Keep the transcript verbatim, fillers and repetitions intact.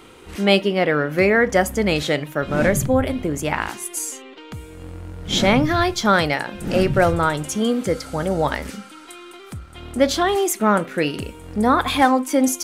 making it a revered destination for motorsport enthusiasts. Shanghai, China, April nineteenth to twenty-first. The Chinese Grand Prix, not held since